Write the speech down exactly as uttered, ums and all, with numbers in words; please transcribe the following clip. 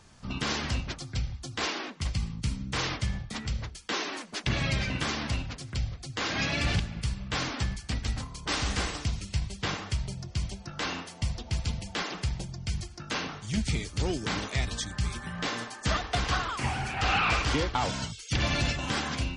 You can't roll with no attitude, baby. Get out.